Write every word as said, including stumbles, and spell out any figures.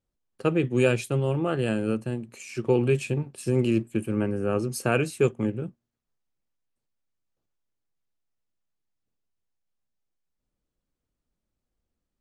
Tabii bu yaşta normal yani zaten küçük olduğu için sizin gidip götürmeniz lazım. Servis yok muydu?